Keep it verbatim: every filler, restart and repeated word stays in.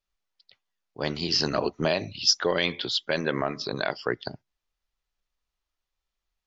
When he's an old man, he's going to spend a month in Africa.